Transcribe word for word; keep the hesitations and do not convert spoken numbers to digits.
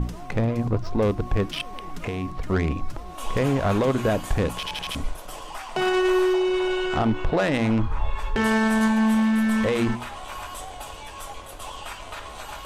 Okay, let's load the pitch A three. Okay, I loaded that pitch. I'm playing A